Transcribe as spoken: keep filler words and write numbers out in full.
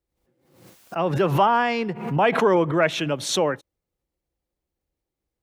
of divine microaggression of sorts.